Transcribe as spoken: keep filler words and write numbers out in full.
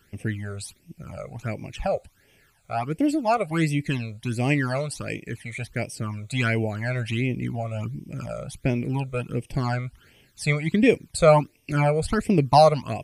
for years uh, without much help. Uh, but there's a lot of ways you can design your own site if you've just got some D I Y energy and you want to uh, spend a little bit of time seeing what you can do. So uh, we'll start from the bottom up.